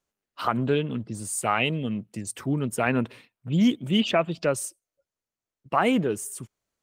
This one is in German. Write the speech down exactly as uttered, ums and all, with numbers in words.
Handeln und dieses Sein und dieses Tun und Sein und wie wie schaffe ich das beides zu